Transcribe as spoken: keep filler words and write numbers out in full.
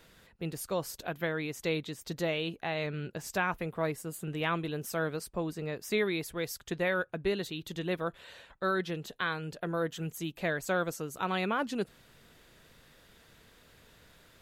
been discussed at various stages today. Um, a staffing crisis in the ambulance service posing a serious risk to their ability to deliver urgent and emergency care services. And I imagine it's